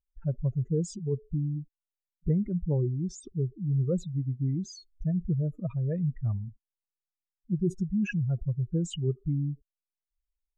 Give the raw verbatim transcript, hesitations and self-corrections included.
hypothesis would be bank employees with university degrees tend to have a higher income. A distribution hypothesis would be